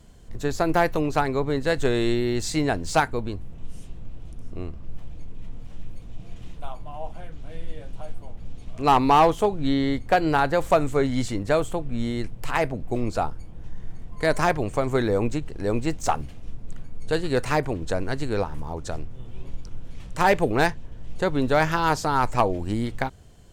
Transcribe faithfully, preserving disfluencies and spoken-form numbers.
即係新泰東山嗰邊，即係最仙人剎嗰邊。嗯。南茂係唔係泰國？南茂屬於跟下就分去，以前就屬於太平公社，跟住太平分去兩支兩支鎮，一支叫太平鎮，一支叫南茂鎮。太平咧就變咗喺蝦沙頭起吉。